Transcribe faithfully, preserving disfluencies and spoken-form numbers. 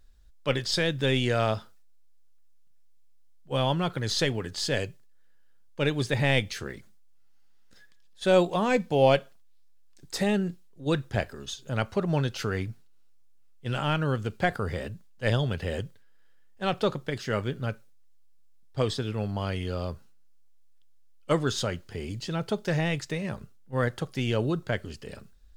but it said the, uh, well, I'm not going to say what it said, but it was the hag tree. So I bought ten woodpeckers, and I put them on a tree in honor of the peckerhead, the helmet head, and I took a picture of it, and I posted it on my uh, oversight page, and I took the hags down, or I took the uh, woodpeckers down.